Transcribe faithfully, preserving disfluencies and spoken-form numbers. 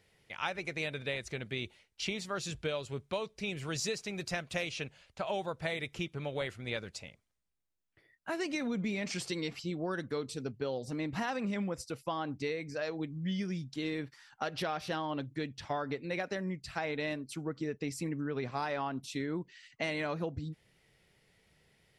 I think at the end of the day, it's going to be Chiefs versus Bills, with both teams resisting the temptation to overpay to keep him away from the other team. I think it would be interesting if he were to go to the Bills. I mean, having him with Stephon Diggs, I would really give uh, Josh Allen a good target. And they got their new tight end. It's a rookie that they seem to be really high on too. And, you know, he'll be